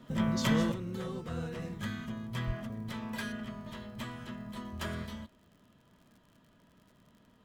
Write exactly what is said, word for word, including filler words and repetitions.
It's for nobody.